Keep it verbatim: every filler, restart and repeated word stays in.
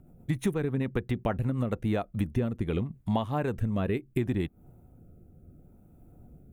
തിരിച്ചുവരവിനെപ്പറ്റി പഠനം നടത്തിയ വിദ്യാർത്ഥികളും മഹാരഥന്മാരെ എതിരേറ്റു.